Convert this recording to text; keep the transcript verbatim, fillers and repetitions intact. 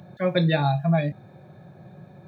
เก้ากันยาทำไม